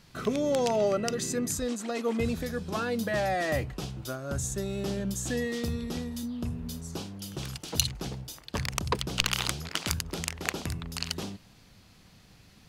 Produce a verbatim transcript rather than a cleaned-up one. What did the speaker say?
Cool, another Simpsons Lego minifigure blind bag. The Simpsons.